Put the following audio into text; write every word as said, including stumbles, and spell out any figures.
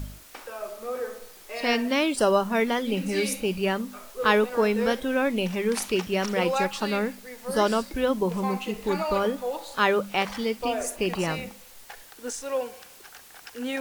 চেন্নাইৰ জৱাহৰলাল নেহৰু ষ্টেডিয়াম আৰু কোইম্বাটুৰৰ নেহৰু ষ্টেডিয়াম ৰাজ্যখনৰ জনপ্ৰিয় বহুমুখী ফুটবল আৰু এথলেটিকছ ষ্টেডিয়াম।